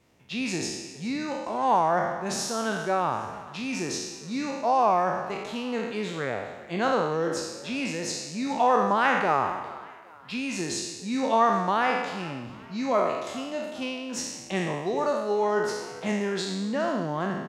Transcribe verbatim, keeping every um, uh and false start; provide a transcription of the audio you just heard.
Jesus, you are the Son of God. Jesus, you are the King of Israel. In other words, Jesus, you are my God. Jesus, you are my King. You are the King of Kings and the Lord of Lords, and there's no one